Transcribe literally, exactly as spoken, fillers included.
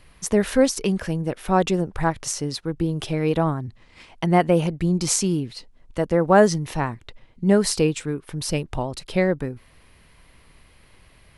It's their first inkling that fraudulent practices were being carried on, and that they had been deceived, that there was, in fact, no stage route from Saint Paul to Caribou.